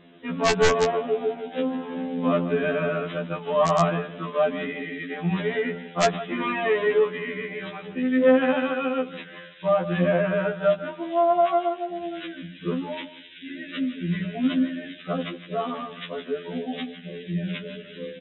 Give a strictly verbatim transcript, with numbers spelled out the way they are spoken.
И подумать, под этот вальс ловили мы очей любимый свет, под этот вальс ловили мы, когда под руку.